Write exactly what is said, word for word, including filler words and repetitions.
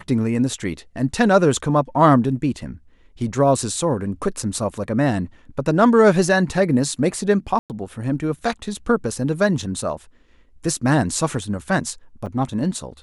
actingly in the street, and ten others come up armed and beat him. He draws his sword and quits himself like a man, but the number of his antagonists makes it impossible for him to effect his purpose and avenge himself. This man suffers an offense, but not an insult.